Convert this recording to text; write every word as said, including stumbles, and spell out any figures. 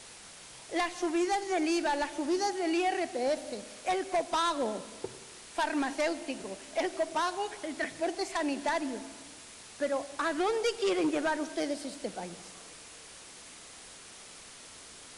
Las subidas del I V A, las subidas del I R P F, el copago farmacéutico, el copago del transporte sanitario. Pero ¿a dónde quieren llevar ustedes este país?